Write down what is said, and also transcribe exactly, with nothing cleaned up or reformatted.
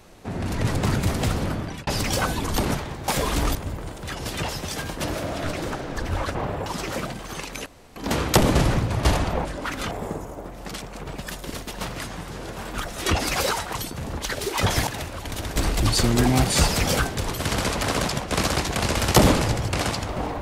So nice.